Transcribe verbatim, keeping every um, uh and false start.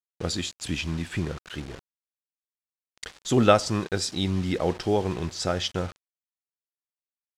was ich zwischen die Finger kriege. So lassen es ihnen die Autoren und Zeichner